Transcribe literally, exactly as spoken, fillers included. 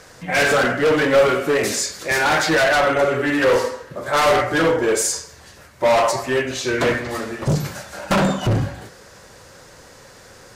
as I'm building other things. And actually I have another video of how to build this box if you're interested in making one of these.